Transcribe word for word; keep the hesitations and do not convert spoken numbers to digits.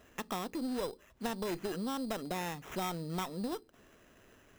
đã có thương hiệu và bởi vị ngon đậm đà, giòn, mọng nước.